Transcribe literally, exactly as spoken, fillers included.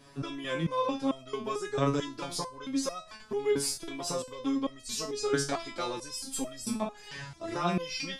ადამიანი მაღალთანამდებობაზე გარდა იმ დამსახურებისა, რომელიც მასაზოგადოება მიცის, რომ ის არის კახი კალაძის ცოლის ძმა. რა ნიშნით